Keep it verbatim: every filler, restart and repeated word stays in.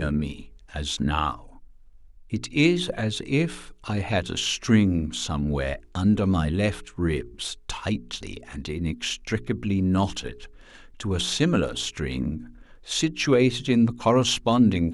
me as now. It is as if I had a string somewhere under my left ribs tightly and inextricably knotted to a similar string situated in the corresponding